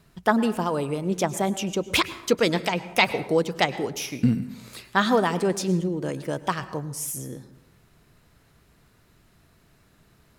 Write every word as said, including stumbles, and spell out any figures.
当立法委员，你讲三句就啪就被人家盖盖火锅就盖过去。嗯，然后后来就进入了一个大公司。